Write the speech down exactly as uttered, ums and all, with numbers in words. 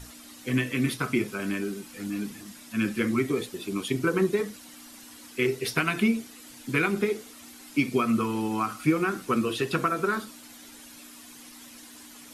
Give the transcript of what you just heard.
en, en esta pieza, en el, en, el, en el triangulito este, sino simplemente eh, están aquí, delante, y cuando accionan, cuando se echa para atrás,